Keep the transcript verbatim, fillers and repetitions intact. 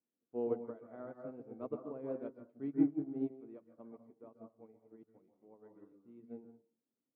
Forward Brett Harrison is another player that's intriguing to me for the upcoming two thousand twenty-three twenty-four regular season.